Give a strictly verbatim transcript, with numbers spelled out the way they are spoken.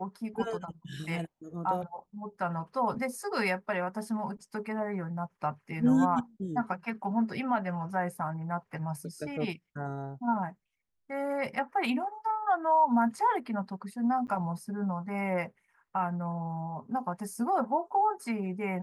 大きいことだっうん、なて、るほど。あの、思ったのと、で、すぐやっぱり私も打ち解けられるようになったっていうのうん、は、なんか結構本当今でも財産になってますそっかそっし、か。はい。で、やっぱりいろんな、あの、街歩きの特集なんかもするので、あの、なんか私すごい方向音痴で、